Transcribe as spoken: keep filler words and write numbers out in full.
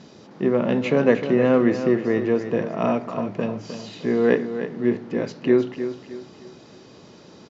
it will ensure that cleaners receive wages that are commensurate with their skills